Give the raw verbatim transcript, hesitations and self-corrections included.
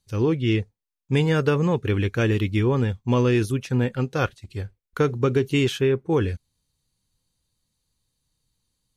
мифологии меня давно привлекали регионы малоизученной Антарктики, как богатейшее поле.